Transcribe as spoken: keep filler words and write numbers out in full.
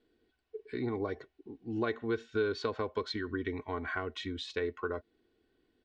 you know, like like with the self-help books you're reading on how to stay productive,